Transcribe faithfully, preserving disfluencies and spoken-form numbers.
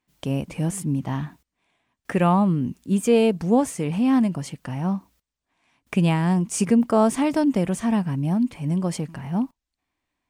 게 되었습니다. 그럼 이제 무엇을 해야 하는 것일까요? 그냥 지금껏 살던 대로 살아가면 되는 것일까요?